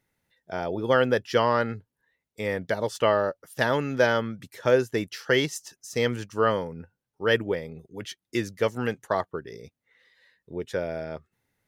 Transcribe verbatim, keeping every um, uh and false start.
Uh, we learned that John and Battlestar found them because they traced Sam's drone, Red Wing, which is government property, which uh,